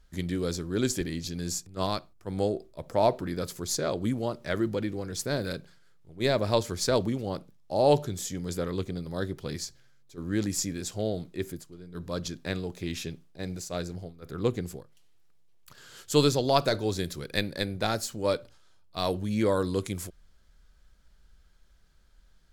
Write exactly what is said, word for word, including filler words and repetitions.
you can do as a real estate agent is not promote a property that's for sale. We want everybody to understand that when we have a house for sale, we want all consumers that are looking in the marketplace to really see this home if it's within their budget and location and the size of home that they're looking for. So there's a lot that goes into it. And, and that's what uh, we are looking for.